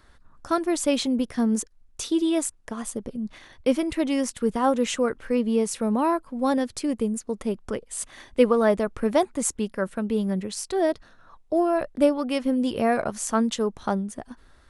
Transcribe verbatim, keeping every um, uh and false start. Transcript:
Conversation becomes tedious gossiping. If introduced without a short previous remark, one of two things will take place. They will either prevent the speaker from being understood, or they will give him the air of Sancho Panza.